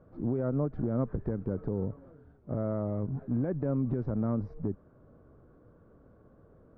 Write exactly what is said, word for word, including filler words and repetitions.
We are not, we are not perturbed at all. Uh, let them just announce the